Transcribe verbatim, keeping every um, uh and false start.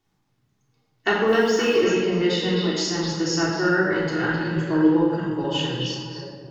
Epilepsy is a condition which sends the sufferer into uncontrollable convulsions.